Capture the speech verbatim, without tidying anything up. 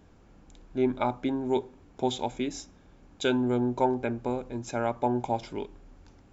Lim Ah Pin Road Post Office Zhen Ren Gong Temple and Serapong Course Road